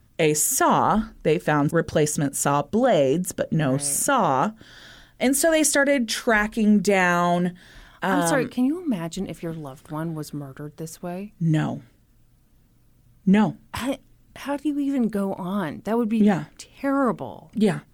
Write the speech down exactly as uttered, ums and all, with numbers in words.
A saw, they found replacement saw blades, but no right. saw. And so they started tracking down. Um, I'm sorry, can you imagine if your loved one was murdered this way? No. No. How, how do you even go on? That would be yeah. terrible. Yeah.